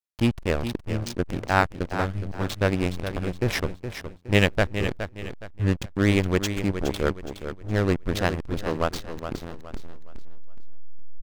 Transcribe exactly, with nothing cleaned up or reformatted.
details begins with the act of learning or studying an official, ineffective, the degree in which pupils are merely presented with a lesson.